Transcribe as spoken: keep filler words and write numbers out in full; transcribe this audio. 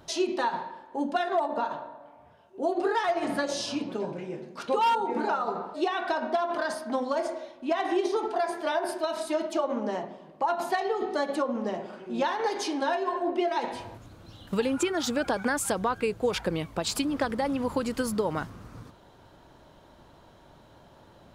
Защита у порога. Убрали защиту. Кто, Кто убрал? Я, когда проснулась, я вижу пространство все темное. Абсолютно темное. Я начинаю убирать. Валентина живет одна с собакой и кошками. Почти никогда не выходит из дома.